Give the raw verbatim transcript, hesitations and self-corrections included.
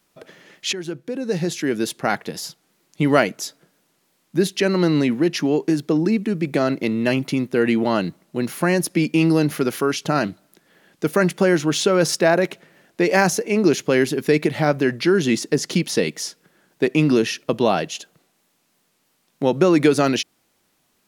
shares a bit of the history of this practice. He writes, "This gentlemanly ritual is believed to have begun in nineteen thirty-one, when France beat England for the first time. The French players were so ecstatic, they asked the English players if they could have their jerseys as keepsakes. The English obliged." Well, Billy goes on to